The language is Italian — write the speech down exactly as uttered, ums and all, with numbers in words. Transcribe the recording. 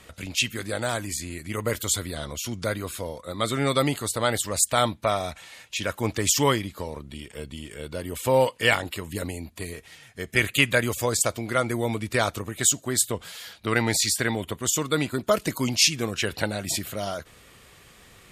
Principio di analisi di Roberto Saviano su Dario Fo. Eh, Masolino D'Amico stamane sulla Stampa ci racconta i suoi ricordi eh, di eh, Dario Fo e anche ovviamente eh, perché Dario Fo è stato un grande uomo di teatro, perché su questo dovremmo insistere molto. Professor D'Amico, in parte coincidono certe analisi fra